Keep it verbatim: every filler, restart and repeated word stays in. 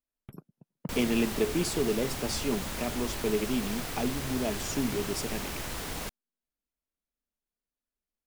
En el entrepiso de la estación Carlos Pellegrini hay un mural suyo de cerámica.